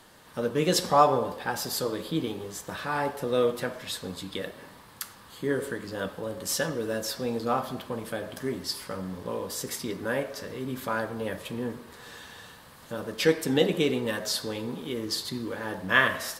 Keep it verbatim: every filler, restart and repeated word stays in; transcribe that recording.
Now, the biggest problem with passive solar heating is the high to low temperature swings you get. Here, for example, in December, that swing is often twenty-five degrees, from a low of sixty at night to eighty-five in the afternoon. Now, the trick to mitigating that swing is to add mast